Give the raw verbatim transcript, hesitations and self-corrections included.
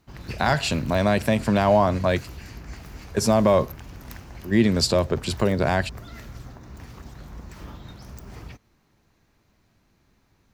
action. Like, I think from now on, like, it's not about reading the stuff, but just putting it into action.